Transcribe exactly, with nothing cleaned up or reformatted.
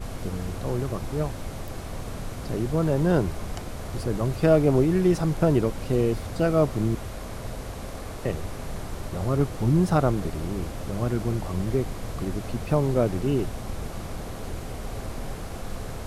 떠올려 봤고요. 자, 이번에는 그래서 명쾌하게 뭐 일, 이, 삼 편 이렇게 숫자가 붙는 영화를 본 사람들이, 영화를 본 관객 그리고 비평가들이